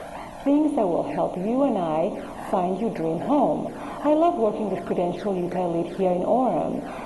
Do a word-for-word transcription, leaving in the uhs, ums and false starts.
Things that will help you and I find your dream home. I love working with Credential Utah Elite here in Orem.